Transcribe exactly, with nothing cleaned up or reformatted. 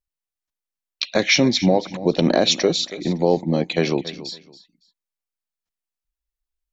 Actions marked with an asterisk involved no casualties.